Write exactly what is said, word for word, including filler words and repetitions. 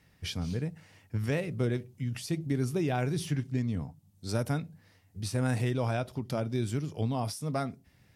başından beri. Ve böyle yüksek bir hızda yerde sürükleniyor. Zaten biz hemen Halo hayat kurtardı yazıyoruz. Onu aslında ben